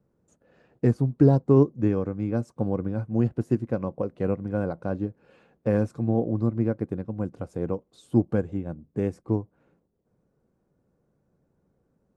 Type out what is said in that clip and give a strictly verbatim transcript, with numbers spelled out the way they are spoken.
Es un plato de hormigas, como hormigas muy específicas, no cualquier hormiga de la calle. Es como una hormiga que tiene como el trasero súper gigantesco.